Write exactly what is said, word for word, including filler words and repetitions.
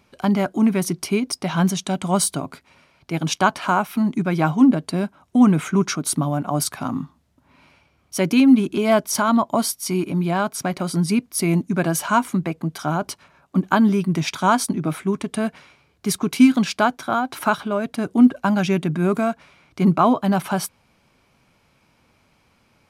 an der Universität der Hansestadt Rostock, deren Stadthafen über Jahrhunderte ohne Flutschutzmauern auskam. Seitdem die eher zahme Ostsee im Jahr zweitausendsiebzehn über das Hafenbecken trat und anliegende Straßen überflutete, diskutieren Stadtrat, Fachleute und engagierte Bürger den Bau einer fast